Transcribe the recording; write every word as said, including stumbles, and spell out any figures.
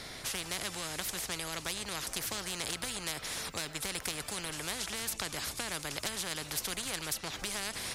في النائب ورفض ثمانية وأربعين واحتفاظ نائبين، وبذلك يكون المجلس قد احترم الآجال الدستورية المسموح بها